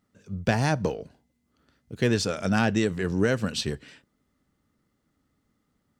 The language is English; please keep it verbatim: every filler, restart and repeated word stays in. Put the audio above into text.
Babel. Okay, there's a, an idea of irreverence here.